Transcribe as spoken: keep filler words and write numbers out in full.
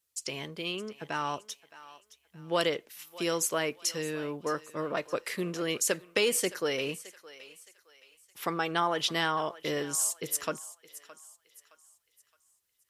understanding about what it feels like to work, or like what Kundalini. So basically, from my knowledge now, is it's called